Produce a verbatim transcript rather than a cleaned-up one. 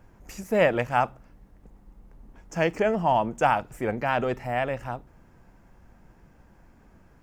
พิเศษเลยครับใช้เครื่องหอมจากศรีลังกาโดยแท้เลยครับ